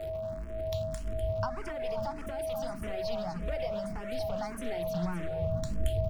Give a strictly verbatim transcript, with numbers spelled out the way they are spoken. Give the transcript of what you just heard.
Abuja be the capital city of Nigeria, where dem established for nineteen ninety-one.